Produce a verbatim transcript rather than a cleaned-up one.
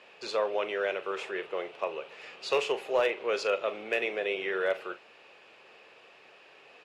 This is our one-year anniversary of going public. Social Flight was a, a many, many year effort.